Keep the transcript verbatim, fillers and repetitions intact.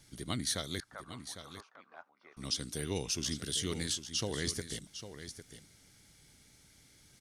de Manizales, de Manizales nos entregó sus impresiones sobre este tema.